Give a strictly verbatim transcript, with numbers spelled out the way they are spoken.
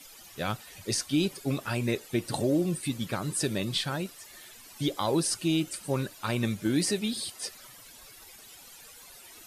Ja, es geht um eine Bedrohung für die ganze Menschheit, die ausgeht von einem Bösewicht,